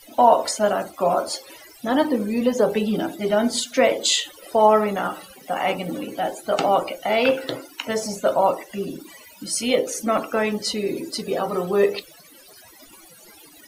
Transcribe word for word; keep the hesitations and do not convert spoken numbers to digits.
arcs that I've got, none of the rulers are big enough. They don't stretch far enough diagonally. That's the arc A, this is the arc B. You see, it's not going to, to be able to work.